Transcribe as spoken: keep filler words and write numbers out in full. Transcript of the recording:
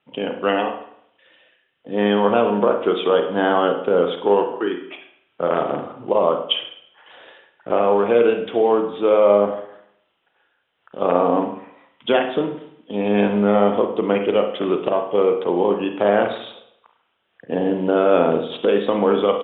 campground. And we're having breakfast right now at uh, Squirrel Creek uh, Lodge. Uh, we're headed towards uh, um, Jackson and uh, hope to make it up to the top of Tologi Pass and uh, stay somewhere up